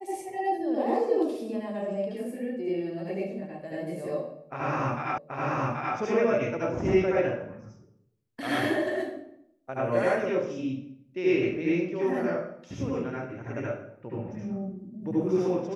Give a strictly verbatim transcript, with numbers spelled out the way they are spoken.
私からそのラジオを聞きながら勉強するっていうのができなかったんですよ。ああ、ああ、それはね、多分正解だと思います。あの、あのラジオ聞いて勉強が基礎になっているだけだと思うんですよ。僕そう、そ